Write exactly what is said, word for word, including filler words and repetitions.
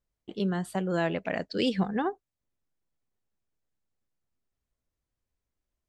y más saludable para tu hijo, ¿no?